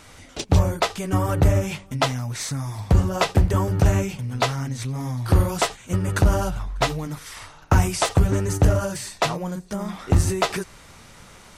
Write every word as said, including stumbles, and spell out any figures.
Working all day, and now it's on. Pull up and don't play, and the line is long. Girls in the club, they wanna f- ice, grilling the studs, I wanna thumb. Is it 'cause